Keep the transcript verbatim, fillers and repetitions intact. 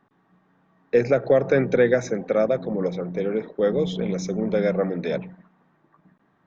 Es la cuarta entrega centrada como los anteriores juegos en la Segunda Guerra Mundial.